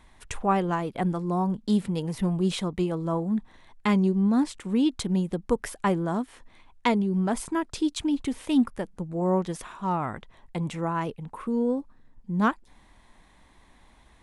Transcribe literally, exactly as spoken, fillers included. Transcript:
twilight and the long evenings when we shall be alone, and you must read to me the books I love, and you must not teach me to think that the world is hard and dry and cruel, not